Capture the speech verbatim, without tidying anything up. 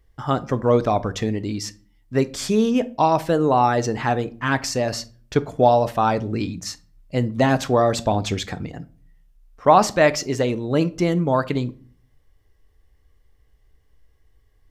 hunt for growth opportunities. The key often lies in having access to qualified leads, and that's where our sponsors come in. Prospects is a LinkedIn marketing